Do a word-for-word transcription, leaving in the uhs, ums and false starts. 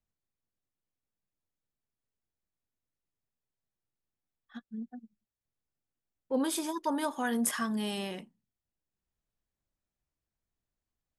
我们学校都没有华人餐诶。